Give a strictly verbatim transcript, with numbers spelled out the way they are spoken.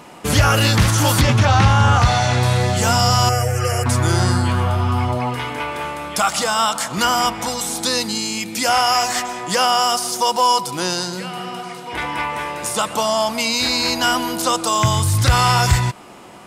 Wiary w człowieka. Ja ulotny, tak jak na pustyni piach. Ja swobodny, zapominam co to strach.